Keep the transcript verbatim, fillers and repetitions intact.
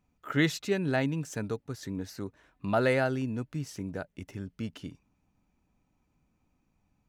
Christian ꯂꯥꯏꯅꯤꯡ ꯁꯟꯗꯣꯛꯄꯁꯤꯡꯅꯁꯨ ꯃꯂꯥꯌꯥꯂꯤ ꯅꯨꯄꯤꯁꯤꯡꯗ ꯏꯊꯤꯜ ꯄꯤꯈꯤ꯫